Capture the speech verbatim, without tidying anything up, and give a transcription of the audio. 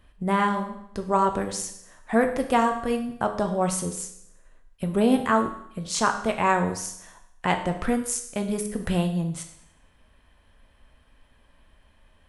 Now the robbers heard the galloping of the horses, and ran out and shot their arrows at the prince and his companions.